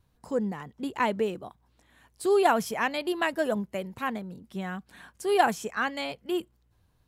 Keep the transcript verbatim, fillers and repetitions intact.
困难，你爱买无？主要是安尼，你莫阁用电炭的物件。主要是安尼，你